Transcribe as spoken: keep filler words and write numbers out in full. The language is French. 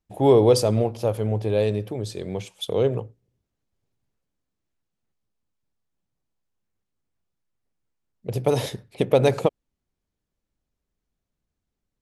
Du coup, euh, ouais, ça monte, ça fait monter la haine et tout, mais c'est, moi, je trouve ça horrible, hein. Mais t'es pas, t'es pas d'accord?